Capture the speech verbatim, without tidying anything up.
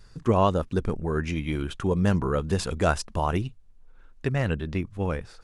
Withdraw the flippant words you use to a member of this august body?" demanded a deep voice.